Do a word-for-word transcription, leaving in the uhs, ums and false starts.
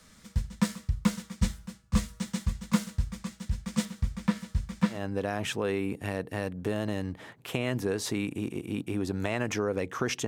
And that actually had, had been in Kansas. He, he, he was a manager of a Christian